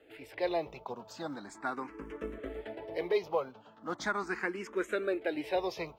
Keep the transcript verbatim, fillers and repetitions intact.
fiscal anticorrupción del estado. En béisbol, los Charros de Jalisco están mentalizados en